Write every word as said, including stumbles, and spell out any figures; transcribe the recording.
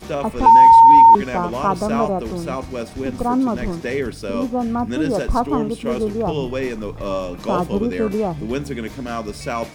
stuff for the next week. We're going to have a lot of south or southwest winds for the next day or so. And then as that storm starts to pull away in the uh, Gulf over there, the winds are going to come out of the south